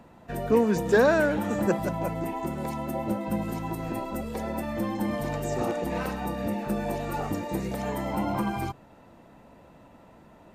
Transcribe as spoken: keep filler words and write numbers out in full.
Como está?